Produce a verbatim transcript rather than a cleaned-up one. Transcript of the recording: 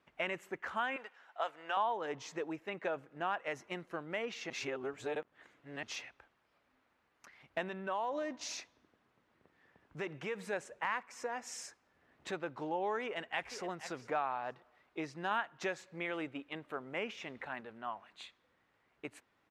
And it's the kind of knowledge that we think of not as information, and the knowledge that gives us access to the glory and excellence of God is not just merely the information kind of knowledge. It's